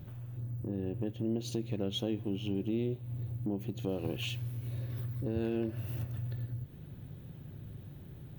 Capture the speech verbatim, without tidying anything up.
بتونیم مثل کلاس های حضوری مفید واقع بشیم.